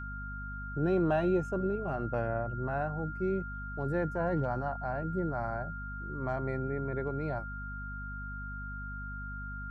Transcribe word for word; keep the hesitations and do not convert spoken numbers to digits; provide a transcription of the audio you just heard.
नहीं, मैं ये सब नहीं मानता यार। मैं हूँ कि मुझे चाहे गाना आए कि ना आए, मैं मेनली मेरे को नहीं आता।